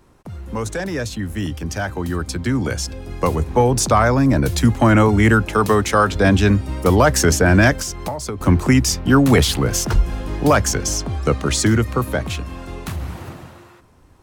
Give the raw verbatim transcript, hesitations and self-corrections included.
Most any S U V can tackle your to-do list, but with bold styling and a two point oh liter turbocharged engine, the Lexus N X also completes your wish list. Lexus, the pursuit of perfection.